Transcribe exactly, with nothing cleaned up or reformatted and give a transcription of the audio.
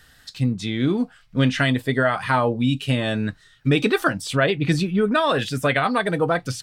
can do when trying to figure out how we can make a difference, right? Because you, you acknowledged it's like, I'm not going to go back to